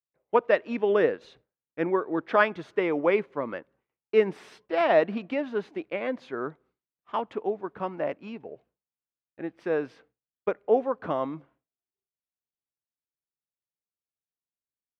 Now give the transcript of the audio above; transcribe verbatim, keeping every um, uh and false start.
what that evil is, and we're, we're trying to stay away from it. Instead, he gives us the answer how to overcome that evil. And it says, but overcome